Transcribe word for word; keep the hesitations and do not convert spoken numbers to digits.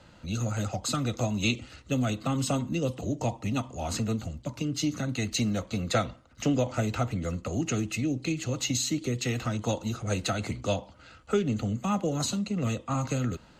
呢個係學生嘅抗議，因為擔心呢個島國捲入華盛頓同北京之間嘅戰略競爭。中國係太平洋島嶼主要基礎設施嘅借貸國以及係債權國。去年同巴布亞新幾內亞嘅